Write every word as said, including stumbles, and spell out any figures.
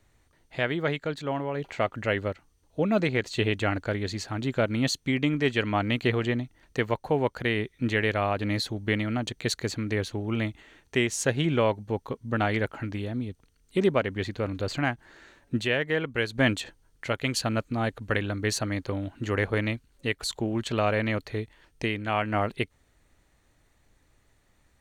Heavy vehicle ਚਲਾਉਣ ਵਾਲੇ truck driver, ਉਹਨਾਂ ਦੇ ਹਿੱਤ 'ਚ ਇਹ ਜਾਣਕਾਰੀ ਅਸੀਂ ਸਾਂਝੀ ਕਰਨੀ ਹੈ। ਸਪੀਡਿੰਗ ਦੇ ਜੁਰਮਾਨੇ ਕਿਹੋ ਜਿਹੇ ਨੇ ਅਤੇ ਵੱਖੋ ਵੱਖਰੇ ਜਿਹੜੇ ਰਾਜ ਨੇ, ਸੂਬੇ ਨੇ, ਉਹਨਾਂ 'ਚ ਕਿਸ ਕਿਸਮ ਦੇ ਅਸੂਲ ਨੇ ਅਤੇ ਸਹੀ ਲੌਗ ਬੁੱਕ ਬਣਾਈ ਰੱਖਣ ਦੀ ਅਹਿਮੀਅਤ, ਇਹਦੇ ਬਾਰੇ ਵੀ ਅਸੀਂ ਤੁਹਾਨੂੰ ਦੱਸਣਾ। ਜੈ ਗਿੱਲ ਬ੍ਰਿਸਬੇਨ 'ਚ ਟਰੱਕਿੰਗ ਸਨਅਤ ਨਾਲ ਇੱਕ ਬੜੇ ਲੰਬੇ ਸਮੇਂ ਤੋਂ ਜੁੜੇ ਹੋਏ ਨੇ, ਇੱਕ ਸਕੂਲ ਚਲਾ ਰਹੇ ਨੇ ਉੱਥੇ ਅਤੇ ਨਾਲ ਨਾਲ ਇੱਕ